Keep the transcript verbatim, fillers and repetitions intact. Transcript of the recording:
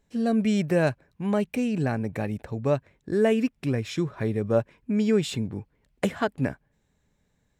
ꯂꯝꯕꯤꯗ ꯃꯥꯏꯀꯩ ꯂꯥꯟꯅ ꯒꯥꯔꯤ ꯊꯧꯕ ꯂꯥꯏꯔꯤꯛ-ꯂꯥꯏꯁꯨ ꯍꯩꯔꯕ ꯃꯤꯑꯣꯏꯁꯤꯡꯕꯨ ꯑꯩꯍꯥꯛꯅ